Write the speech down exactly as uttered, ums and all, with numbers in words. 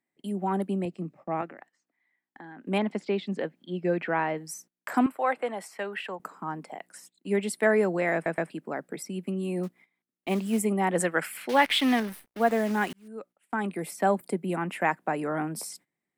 You want to be making progress. Uh, manifestations of ego drives come forth in a social context. You're just very aware of how people are perceiving you and using that as a reflection of whether or not you find yourself to be on track by your own standards.